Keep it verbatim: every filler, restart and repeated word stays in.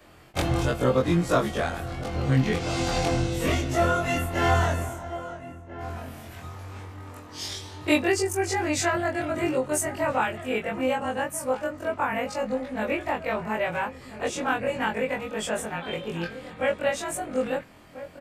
छत्रपतींचा विचार म्हणजे पिंपरी चिंचवडच्या विशाल नगरमध्ये लोकसंख्या वाढतीये, त्यामुळे या भागात स्वतंत्र पाण्याच्या दोन नवीन टाक्या उभाराव्या अशी मागणी नागरिकांनी प्रशासनाकडे केली, पण प्रशासन दुर्लक्ष